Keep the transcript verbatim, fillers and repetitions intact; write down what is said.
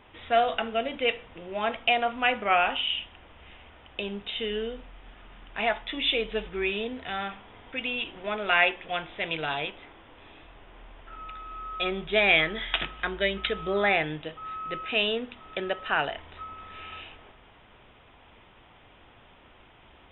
So I'm going to dip one end of my brush into, I have two shades of green, uh, pretty, one light, one semi-light. And then I'm going to blend the paint in the palette.